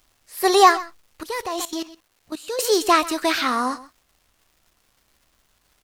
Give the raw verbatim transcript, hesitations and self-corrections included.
司令，不要担心，我休息一下就会好。